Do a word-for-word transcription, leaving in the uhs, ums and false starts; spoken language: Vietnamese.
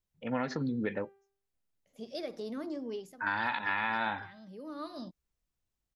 Em có nói Song Như Nguyệt đâu. Thì ý là chị nói Như Nguyệt xong À à. Đặng, hiểu không?